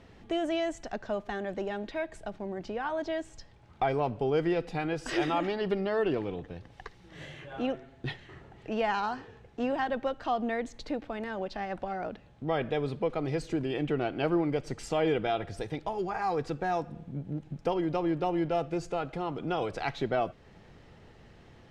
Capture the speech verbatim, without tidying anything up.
Enthusiast, a co-founder of the Young Turks, a former geologist. I love Bolivia, tennis, and I mean even nerdy a little bit. You, yeah, you had a book called Nerds two point oh, which I have borrowed. Right, there was a book on the history of the internet, and everyone gets excited about it because they think, oh wow, it's about w w w dot this dot com, but no, it's actually about